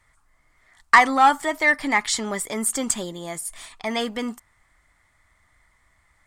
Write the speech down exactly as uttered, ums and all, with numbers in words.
I love that their connection was instantaneous, and they've been